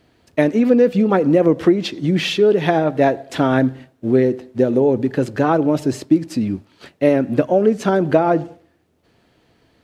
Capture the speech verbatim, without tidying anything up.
And even if you might never preach, you should have that time with the Lord because God wants to speak to you. And the only time God